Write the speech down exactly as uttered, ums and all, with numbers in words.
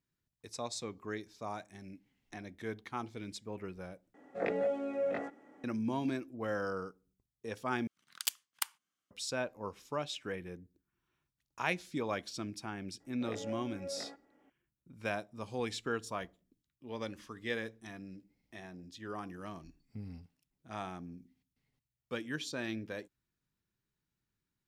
it's also a great thought and, and a good confidence builder that in a moment where if I'm upset or frustrated, I feel like sometimes in those moments that the Holy Spirit's like, well, then forget it and and you're on your own. Hmm. Um, but you're saying that